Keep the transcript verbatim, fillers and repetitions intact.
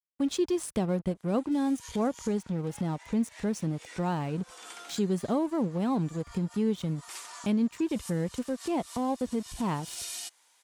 When she discovered that Grognon's poor prisoner was now Prince Percinet's bride, she was overwhelmed with confusion and entreated her to forget all that had passed.